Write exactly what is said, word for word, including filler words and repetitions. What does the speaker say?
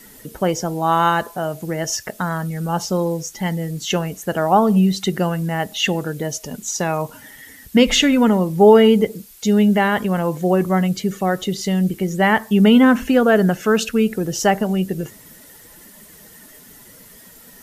place a lot of risk on your muscles, tendons, joints that are all used to going that shorter distance. So make sure you want to avoid doing that. You want to avoid running too far too soon, because that you may not feel that in the first week or the second week or the